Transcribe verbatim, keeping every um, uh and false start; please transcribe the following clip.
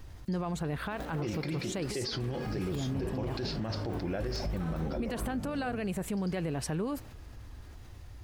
No vamos a dejar a los el otros seis. Es uno de los deportes más populares en Bangalore. Mientras tanto, la Organización Mundial de la Salud